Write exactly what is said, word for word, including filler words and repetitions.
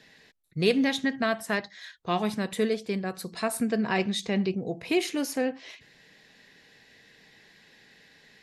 Neben der Schnittnahtzeit brauche ich natürlich den dazu passenden eigenständigen O P-Schlüssel.